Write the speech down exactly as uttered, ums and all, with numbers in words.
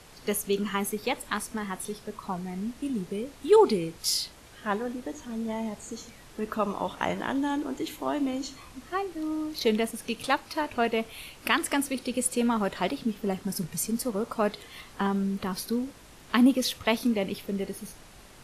Deswegen heiße ich jetzt erstmal herzlich willkommen die liebe Judith. Hallo liebe Tanja, herzlich willkommen auch allen anderen und ich freue mich. Hallo, schön, dass es geklappt hat. Heute ganz, ganz wichtiges Thema. Heute halte ich mich vielleicht mal so ein bisschen zurück. Heute ähm, darfst du einiges sprechen, denn ich finde, das ist